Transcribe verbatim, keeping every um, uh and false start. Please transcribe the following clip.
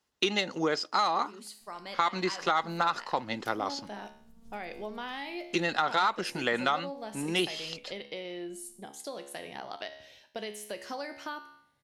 In den U S A haben die Sklaven Nachkommen hinterlassen. In den arabischen Ländern nicht.